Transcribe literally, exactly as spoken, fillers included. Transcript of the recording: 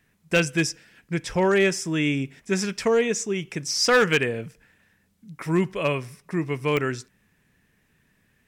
does this notoriously this notoriously conservative group of group of voters